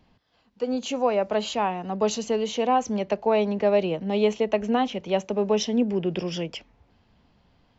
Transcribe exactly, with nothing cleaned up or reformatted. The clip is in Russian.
Да ничего, я прощаю, но больше в следующий раз мне такое не говори, но если так значит, я с тобой больше не буду дружить.